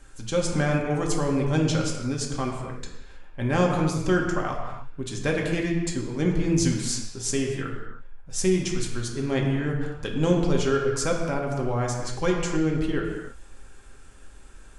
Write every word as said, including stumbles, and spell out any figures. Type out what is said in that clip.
The just man overthrown the unjust in this conflict. And now comes the third trial, which is dedicated to Olympian Zeus, the savior. A sage whispers in my ear that no pleasure except that of the wise is quite true and pure.